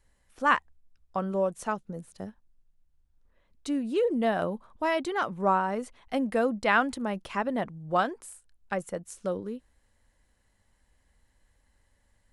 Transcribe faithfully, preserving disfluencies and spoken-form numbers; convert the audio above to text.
Flat on Lord Southminster. "Do you know why I do not rise and go down to my cabin at once?" I said slowly.